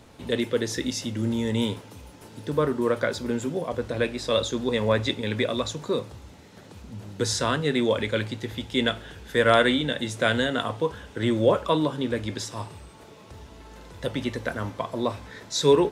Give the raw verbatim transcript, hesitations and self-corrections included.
daripada seisi dunia ni. Itu baru dua rakaat sebelum subuh, apatah lagi salat subuh yang wajib yang lebih Allah suka. Besarnya reward dia. Kalau kita fikir nak Ferrari, nak istana, nak apa, reward Allah ni lagi besar. Tapi kita tak nampak. Allah suruh